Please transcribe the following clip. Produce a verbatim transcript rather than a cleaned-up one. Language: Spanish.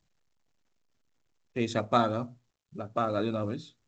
Sí, se apaga, la apaga de una vez.